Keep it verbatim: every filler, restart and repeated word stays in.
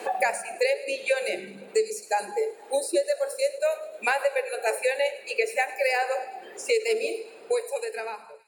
casi tres millones de visitantes, un siete por ciento más de pernoctaciones y que se han creado siete mil puestos de trabajo.